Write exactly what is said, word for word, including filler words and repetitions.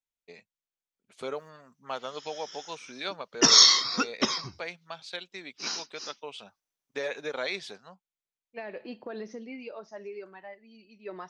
eh, fueron matando poco a poco su idioma, pero eh, es un país más celta y vikingo que otra cosa, de, de raíces, ¿no? Claro, ¿y cuál es el idioma? O sea, el idioma era i- idioma